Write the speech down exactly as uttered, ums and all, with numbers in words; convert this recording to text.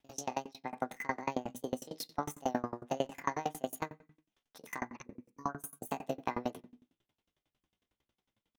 gérer, tu vois, ton travail, ainsi de suite. Je pense que t'es en télétravail, c'est ça? Tu travailles en distance, ça te permet de